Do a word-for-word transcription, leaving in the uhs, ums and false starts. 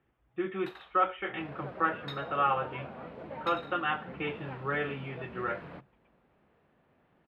Due to its structure and compression methodology, custom applications rarely use it directly.